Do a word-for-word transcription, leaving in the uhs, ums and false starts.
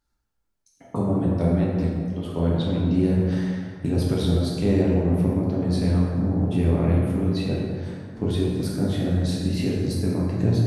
como mentalmente, los jóvenes hoy en día y las personas que de alguna forma también se dejan como llevar e influenciar por ciertas canciones y ciertas temáticas